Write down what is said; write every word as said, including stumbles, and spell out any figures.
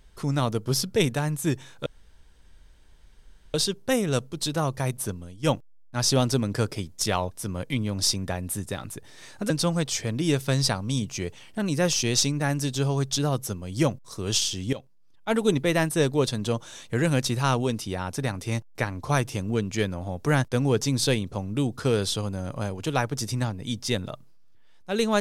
苦恼的不是背单字，而是背了不知道该怎么用。那希望这门课可以教怎么运用新单字这样子。那郑中会全力的分享秘诀，让你在学新单字之后会知道怎么用、何时用。啊，如果你背单字的过程中有任何其他的问题啊，这两天赶快填问卷哦，不然等我进摄影棚录课的时候呢，哎，我就来不及听到你的意见了。那另外